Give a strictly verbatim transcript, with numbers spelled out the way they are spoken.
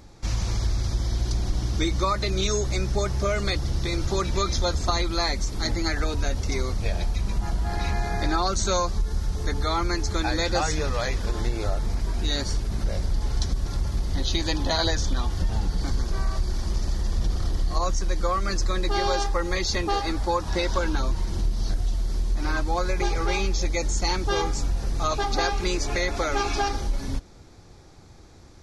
We got a new import permit to import books for five lakhs. I think I wrote that to you. Yeah. And also, the government's going to I let us... I saw your wife in New York. Yes. Okay. And she's in Dallas now. Mm-hmm. Also, the government's going to give us permission to import paper now. And I've already arranged to get samples of Japanese paper